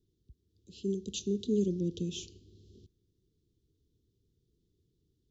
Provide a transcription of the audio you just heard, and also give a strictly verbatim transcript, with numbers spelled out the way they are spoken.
афина почему ты не работаешь